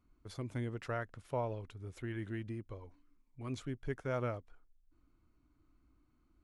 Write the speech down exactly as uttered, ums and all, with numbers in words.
with something of a track to follow to the three degree depot. Once we pick that up,